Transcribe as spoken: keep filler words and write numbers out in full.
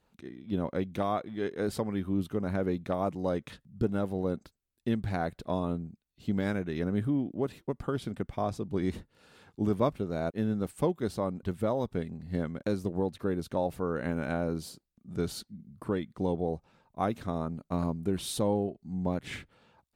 you know, a god, as somebody who's going to have a godlike, benevolent impact on humanity. And I mean, who, what, what person could possibly live up to that? And in the focus on developing him as the world's greatest golfer and as this great global icon, um, there's so much